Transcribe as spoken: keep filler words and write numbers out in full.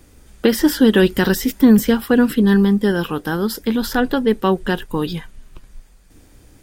Pese a su heroica resistencia, fueron finalmente derrotados en los Saltos de Paucarcolla.